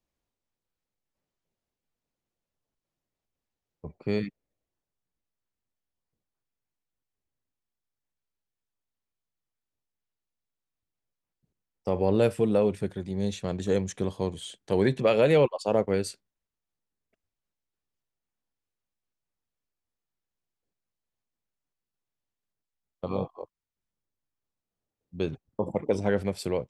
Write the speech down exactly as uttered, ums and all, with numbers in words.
اوكي. طب والله فل أوي الفكرة دي، ماشي، ما عنديش أي مشكلة خالص. طب ودي بتبقى غالية ولا أسعارها كويسة؟ اه. بتوفر كذا حاجة في نفس الوقت.